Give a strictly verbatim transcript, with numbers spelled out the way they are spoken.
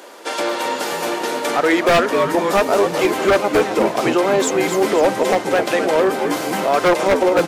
আৰু এইবাৰ প্ৰসাদ আৰু কেক যোৱাৰ ক্ষেত্ৰত আমি জনাইছোঁ এই মুহূৰ্তত প্ৰসাদ প্ৰাইম টাইমৰ দৰ্শকসকলৰ